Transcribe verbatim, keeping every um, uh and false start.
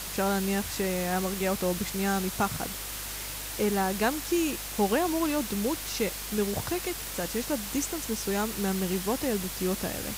אפשר להניח שהיה מרגיע אותו בשנייה מפחד. אלא גם כי הורה אמור להיות דמות שמרוחקת קצת, שיש לה דיסטנס מסוים מהמריבות הילדותיות האלה.